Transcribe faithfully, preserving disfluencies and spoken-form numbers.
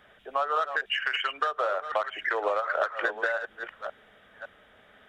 İnagurasiya çıxışında da faktiki olaraq əslində